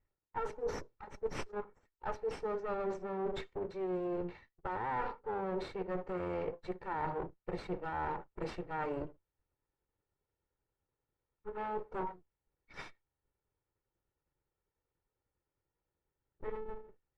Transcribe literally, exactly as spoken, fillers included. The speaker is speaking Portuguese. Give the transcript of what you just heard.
as, as pessoas, as pessoas elas vão tipo de barco ou chegam até de carro para chegar, para chegar aí? Ah, tá. Hum,